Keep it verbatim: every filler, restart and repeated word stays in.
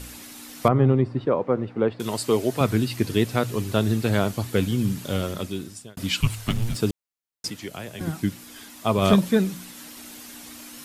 Ich war mir nur nicht sicher, ob er nicht vielleicht in Osteuropa billig gedreht hat und dann hinterher einfach Berlin, äh, also es ist ja die Schrift ist ja C G I eingefügt, ja. aber... Für, für,